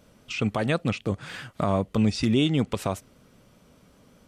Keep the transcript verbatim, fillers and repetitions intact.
Совершенно понятно, что по населению, по составу